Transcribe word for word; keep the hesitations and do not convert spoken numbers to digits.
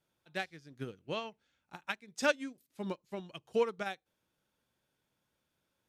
Dak isn't good. Well, I, I can tell you from a, from a quarterback